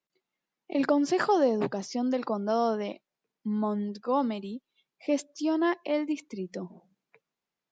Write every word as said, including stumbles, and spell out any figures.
El Consejo de Educación del Condado de Montgomery gestiona el distrito.